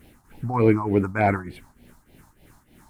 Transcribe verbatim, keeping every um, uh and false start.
boiling over the batteries.